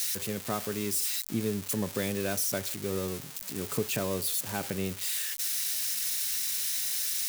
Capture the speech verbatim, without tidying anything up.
entertainment properties, even from a branded aspect. You go to, you know, Coachella's happening.